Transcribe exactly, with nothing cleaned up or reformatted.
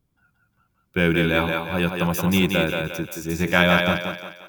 pöydille ja hajottamassa niitä, että et, et, et, se käy välttämättä